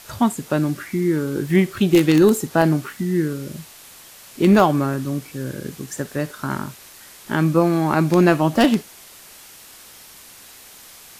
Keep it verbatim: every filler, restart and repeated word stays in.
francs, c'est pas non plus, euh, vu le prix des vélos, c'est pas non plus euh, énorme, donc euh, donc ça peut être un, un bon un bon avantage.